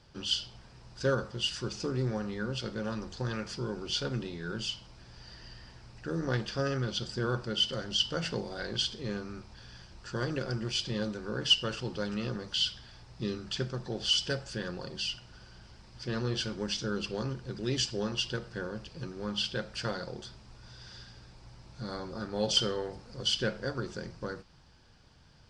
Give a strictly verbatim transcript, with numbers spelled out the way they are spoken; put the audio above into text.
therapist for thirty-one years. I've been on the planet for over seventy years. During my time as a therapist, I've specialized in trying to understand the very special dynamics in typical step families, families in which there is one, at least one step-parent and one step-child. Um, I'm also a step-everything. My